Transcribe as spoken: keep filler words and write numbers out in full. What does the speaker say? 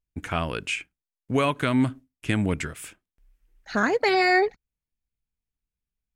College. Welcome, Kim Woodruff. Hi there.